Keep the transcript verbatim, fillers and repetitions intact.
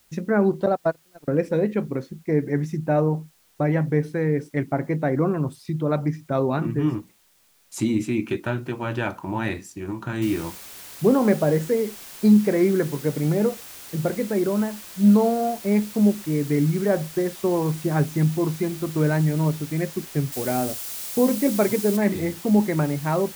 Siempre me gusta la parte de la naturaleza, de hecho, por eso es que he visitado varias veces el Parque Tayrona, no sé si tú lo has visitado antes. Ujú. Sí, sí, ¿qué tal te fue allá? ¿Cómo es? Yo nunca he ido. Bueno, me parece increíble porque primero, el Parque Tayrona no es como que de libre acceso ci- al cien por ciento todo el año, no, eso tiene sus temporadas. Porque el Parque Tayrona es, Sí. es como que manejado